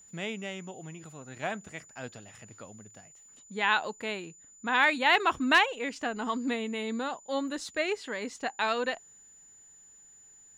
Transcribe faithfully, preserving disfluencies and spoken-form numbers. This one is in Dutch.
meenemen om in ieder geval het ruimterecht uit te leggen de komende tijd. Ja, oké. Okay. Maar jij mag mij eerst aan de hand meenemen om de Space Race te houden.